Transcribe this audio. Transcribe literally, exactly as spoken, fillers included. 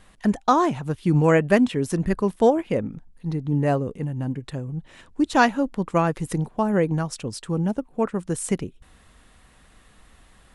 "And I have a few more adventures in pickle for him," continued Nello in an undertone, "which I hope will drive his inquiring nostrils to another quarter of the city."